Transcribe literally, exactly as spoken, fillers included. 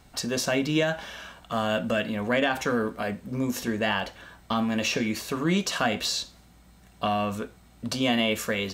to this idea, uh, but you know, right after I move through that, I'm going to show you three types of D N A phrases.